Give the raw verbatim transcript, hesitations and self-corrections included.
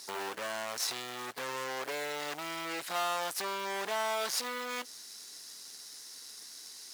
ソラシドレミファソラシ